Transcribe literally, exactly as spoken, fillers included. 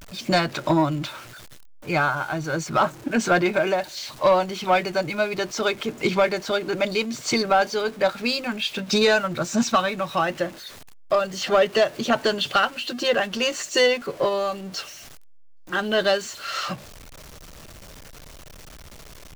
nicht und ja, also es war, es war die Hölle und ich wollte dann immer wieder zurück, ich wollte zurück, mein Lebensziel war zurück nach Wien und studieren und das, das mache ich noch heute. Und ich wollte, ich habe dann Sprachen studiert, Anglistik und anderes.